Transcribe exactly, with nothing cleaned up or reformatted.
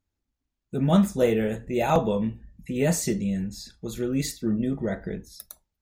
A month later, the album "The Yes-Idians" was released through Nude Records.